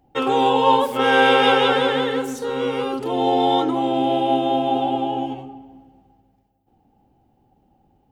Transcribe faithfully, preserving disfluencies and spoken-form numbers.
Confesse ton nom.